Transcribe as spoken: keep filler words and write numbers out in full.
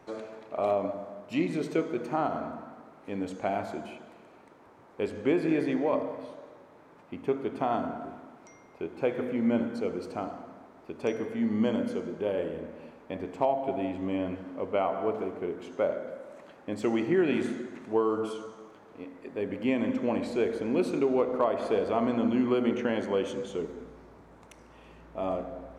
Um, Jesus took the time in this passage, as busy as he was, he took the time to take a few minutes of his time, to take a few minutes of the day and, and to talk to these men about what they could expect. And so we hear these words, they begin in twenty-six, and listen to what Christ says. I'm in the New Living Translation, so uh,